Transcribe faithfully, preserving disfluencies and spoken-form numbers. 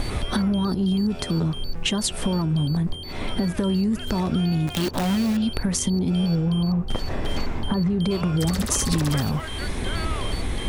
I want you to look, just for a moment, as though you thought me the only person in the world, as you did once, you know.